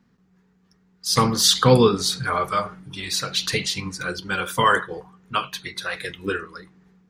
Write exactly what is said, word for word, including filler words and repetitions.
Some scholars, however, view such teachings as metaphorical, not to be taken literally.